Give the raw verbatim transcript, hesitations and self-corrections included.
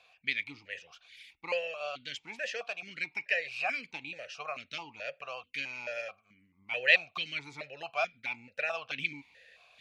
bé, d'aquí uns mesos. Però eh, després d'això tenim un repte que ja en tenim a sobre la taula, però que veurem com es desenvolupa. D'entrada ho tenim